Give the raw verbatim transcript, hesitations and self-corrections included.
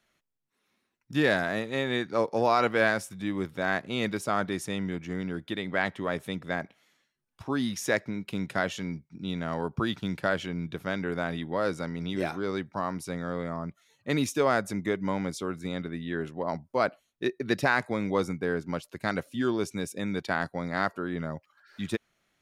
Yeah, and, and it, a, a lot of it has to do with that and Asante Samuel Junior getting back to, I think, that pre-second concussion, you know, or pre-concussion defender that he was. I mean, he was yeah. really promising early on, and he still had some good moments towards the end of the year as well. But it, the tackling wasn't there as much. The kind of fearlessness in the tackling after, you know, you take